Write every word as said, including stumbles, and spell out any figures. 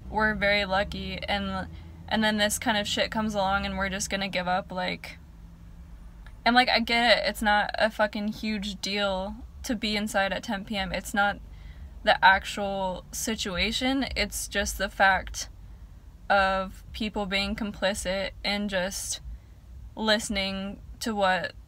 we're very lucky, and and then this kind of shit comes along and we're just gonna give up, like, and like, I get it, it's not a fucking huge deal to be inside at ten p.m. It's not the actual situation, it's just the fact of people being complicit and just listening to what